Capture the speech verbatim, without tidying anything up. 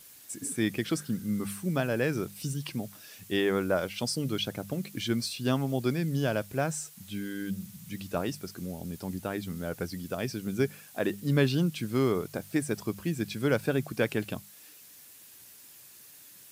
C'est c'est quelque chose qui me fout mal à l'aise physiquement. Et euh, la chanson de Chaka Ponk, je me suis à un moment donné mis à la place du, du guitariste, parce que bon, en étant guitariste, je me mets à la place du guitariste et je me disais, allez, imagine, tu veux, t'as fait cette reprise et tu veux la faire écouter à quelqu'un.